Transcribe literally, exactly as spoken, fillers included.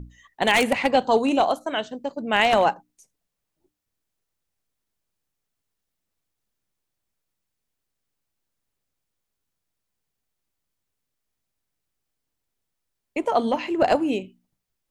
انا عايزه حاجه طويله اصلا عشان تاخد معايا وقت. ايه ده، الله حلو قوي.